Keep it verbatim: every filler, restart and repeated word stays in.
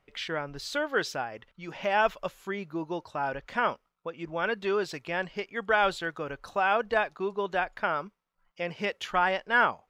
picture on the server side, you have a free Google Cloud account. What you'd want to do is, again, hit your browser, go to cloud dot google dot com, and hit Try It Now.